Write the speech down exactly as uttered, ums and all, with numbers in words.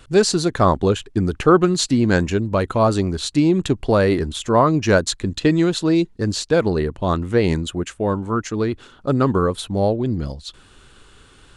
This is accomplished in the turbine steam engine by causing the steam to play in strong jets continuously and steadily upon vanes which form virtually a number of small windmills.